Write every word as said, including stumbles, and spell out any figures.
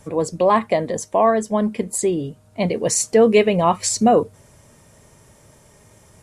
was blackened as far as one could see, and it was still giving off smoke.